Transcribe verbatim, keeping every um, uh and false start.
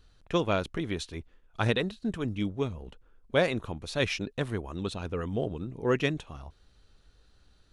Twelve hours previously, I had entered into a new world, where in conversation everyone was either a Mormon or a Gentile.